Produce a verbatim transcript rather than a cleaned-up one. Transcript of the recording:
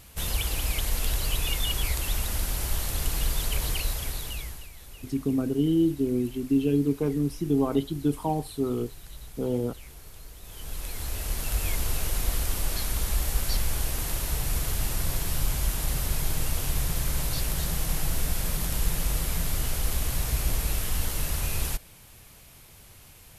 Atlético Madrid, euh, j'ai déjà eu l'occasion aussi de voir l'équipe de France euh, euh,